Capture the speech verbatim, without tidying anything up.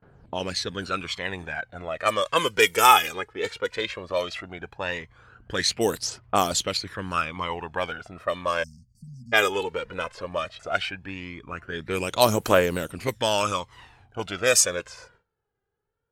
all my siblings understanding that. And like, I'm a, I'm a big guy, and like the expectation was always for me to play, play sports, uh, especially from my, my older brothers and from my dad a little bit, but not so much. So I should be like, they, they're like, oh, he'll play American football. He'll, he'll do this. And it's,